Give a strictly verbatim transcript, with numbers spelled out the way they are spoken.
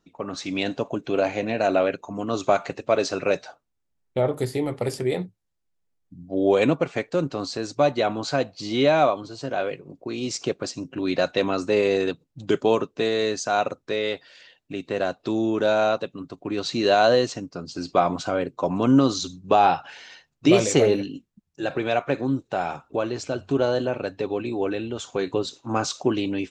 conocimiento, cultura general, a ver cómo nos va. ¿Qué te parece el reto? Claro que sí, me parece bien. Bueno, perfecto. Entonces vayamos allá. Vamos a hacer, a ver, un quiz que pues incluirá temas de, de- deportes, arte, literatura, de pronto curiosidades. Entonces vamos a ver cómo nos va. Vale, Dice vale. el- la primera pregunta, ¿cuál es la altura de la red de voleibol en los juegos masculino y